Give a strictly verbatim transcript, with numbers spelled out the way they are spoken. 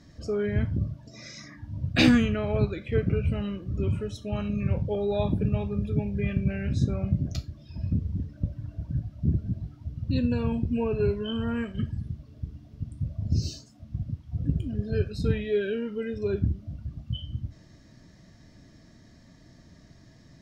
So yeah, you know, all the characters from the first one, you know, Olaf and all them's gonna be in there, so, you know, whatever, right? So yeah, everybody's like,